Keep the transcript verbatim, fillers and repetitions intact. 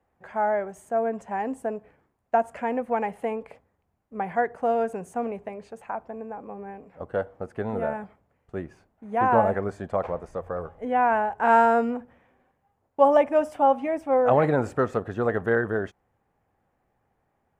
The car, it was so intense, and that's kind of when I think my heart closed and so many things just happened in that moment. Okay, let's get into yeah. that, please. Yeah. Keep going. I can listen to you talk about this stuff forever. Yeah. Um, well, like those twelve years were... I want to get into the spiritual stuff because you're like a very, very